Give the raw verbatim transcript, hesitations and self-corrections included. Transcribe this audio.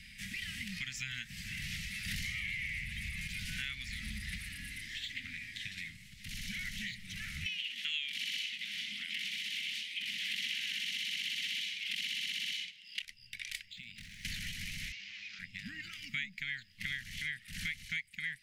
What is that? That was a... trying to kill you. Hello. Gee. Wait, come here, come here, come here, quick, quick, come here.